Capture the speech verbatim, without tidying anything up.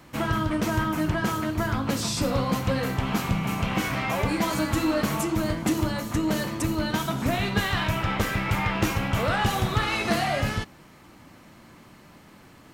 Round and round and round and round the show, babe. Oh, we want to do it, do it, do it, do it, do it on the pavement. Oh, maybe.